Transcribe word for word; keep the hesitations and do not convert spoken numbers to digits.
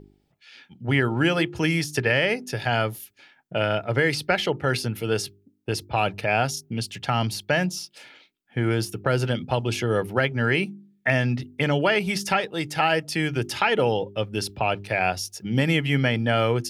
We are really pleased today to have uh, a very special person for this this podcast, Mister Tom Spence, who is the president and publisher of Regnery. And in a way, he's tightly tied to the title of this podcast. Many of you may know it's